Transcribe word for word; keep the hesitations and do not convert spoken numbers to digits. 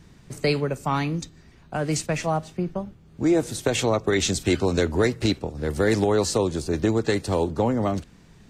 if they were to find uh, these special ops people? We have special operations people, and they're great people. They're very loyal soldiers. They do what they told, going around